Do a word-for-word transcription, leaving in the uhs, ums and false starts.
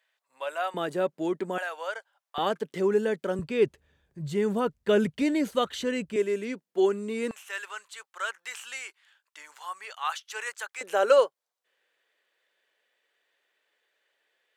मला माझ्या पोटमाळ्यावर आत ठेवलेल्या ट्रंकेत जेव्हा कल्कीनी स्वाक्षरी केलेली पोन्नियिन सेल्वनची प्रत दिसली तेव्हा मी आश्चर्यचकित झालो!